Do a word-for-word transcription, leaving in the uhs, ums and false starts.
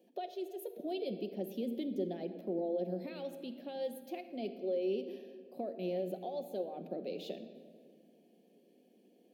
But she's disappointed because he has been denied parole at her house because technically Courtney is also on probation.